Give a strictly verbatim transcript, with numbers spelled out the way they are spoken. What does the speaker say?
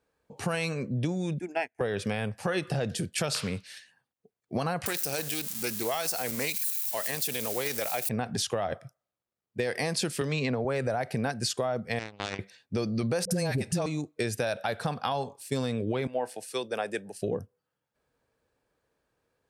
praying, do do night prayers, man. Pray tahajjud. Trust me. When I pray tahajjud, the du'as I make are answered in a way that I cannot describe. They're answered for me in a way that I cannot describe. And like the, the best thing I can tell you is that I come out feeling way more fulfilled than I did before.